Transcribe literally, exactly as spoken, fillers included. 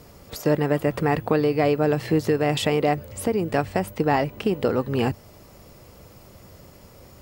Többször nevezett már kollégáival a főzőversenyre, szerinte a fesztivál két dolog miatt